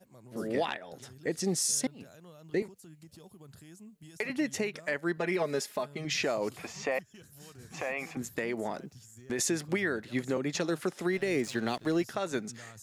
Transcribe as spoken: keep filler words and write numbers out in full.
wild. It's insane. They, why did it take everybody on this fucking show to say saying since day one, this is weird. You've known each other for three days. You're not really cousins.